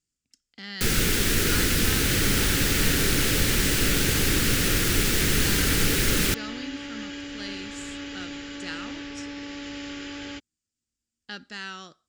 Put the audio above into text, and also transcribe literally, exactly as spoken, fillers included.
And going from a place of doubt about